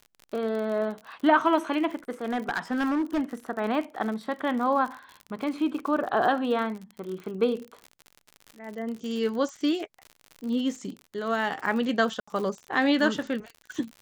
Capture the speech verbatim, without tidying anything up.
آآ لأ خلاص خلّينا في التسعينات بقى، عشان أنا ممكن في السبعينات أنا مش فاكرة إن هو ما كانش في ديكور أ أوي يعني في ال في البيت. لأ ده أنتِ بُصّي هيصي، اللي هو اعملي دوشة وخلاص، اعملي دوشة إمم. في البيت.